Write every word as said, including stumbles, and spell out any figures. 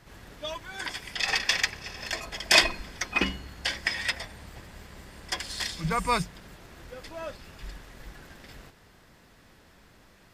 Au poste.